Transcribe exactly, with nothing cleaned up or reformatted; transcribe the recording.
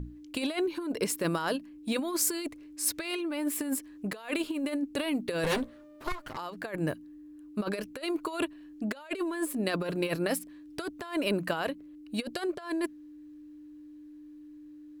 کِلٮ۪ن ہُنٛد استعمال یِمو سۭتۍ سپیلمین سٕنٛز گاڑِ ہٕنٛدٮ۪ن ترٛٮ۪ن ٹٲرن پھکھ آو کڑنہٕ، مگر تٔمۍ کوٚر گاڑِ منٛز نٮ۪بر نیرنس توٚتانۍ انکار یوٚتن تانۍ نہٕ